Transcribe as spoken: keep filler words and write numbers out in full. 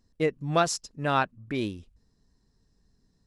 It must not be.